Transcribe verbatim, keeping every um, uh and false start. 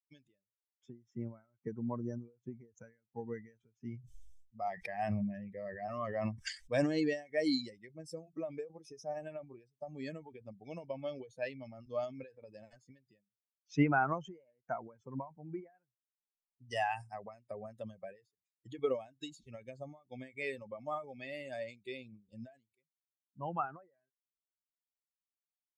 ¿Me entiendes? Sí, sí, bueno, es que tú mordiendo eso y que salga el poco de queso así. Bacano, marica, bacano, bacano. Bueno, ahí ven acá y hay que pensar en un plan B por si esa vaina de la hamburguesa está muy lleno, porque tampoco nos vamos a enguesar ahí mamando hambre tras de nada, ¿sí me entiendes? Sí, mano, sí, está hueso, nos vamos a un billar. Ya, aguanta, aguanta, me parece. Oye, pero antes, si no alcanzamos a comer, ¿qué? ¿Nos vamos a comer en qué? ¿En, en Dani? ¿Qué? No, mano, ya